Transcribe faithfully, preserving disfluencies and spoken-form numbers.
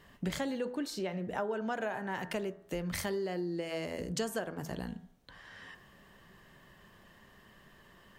بخلي له كل شيء. يعني أول مرة أنا أكلت مخلل جزر مثلا،